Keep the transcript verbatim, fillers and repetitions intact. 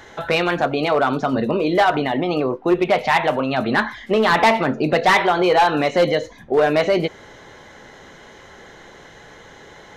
Payments அப்படினே ஒரு அம்சம் இருக்கும். இல்ல அப்படினாலுமே நீங்க ஒரு குறிப்பிட்ட சாட்ல போனீங்க அப்படின்னா நீங்க அட்டாச்மெண்ட்ஸ் இப்ப சாட்ல வந்து ஏதாவது மெசேஜஸ் மெசேஜ்